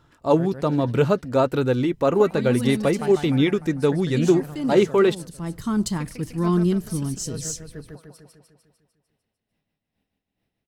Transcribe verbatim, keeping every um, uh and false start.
ಅವು ತಮ್ಮ ಬೃಹತ್ ಗಾತ್ರದಲ್ಲಿ ಪರ್ವತಗಳಿಗೆ ಪೈಪೋಟಿ ನೀಡುತ್ತಿದ್ದವು ಎಂದು ಐಹೊಳೆ